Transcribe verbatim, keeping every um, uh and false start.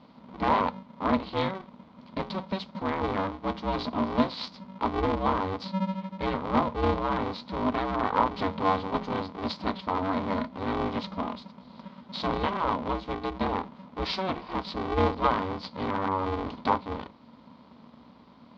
That, right here, it took this parameter, which was a list of new lines, and it wrote new lines to whatever our object was, which was this text file right here, and then we just closed. So now, once we did that, we should have some new lines in our um, document.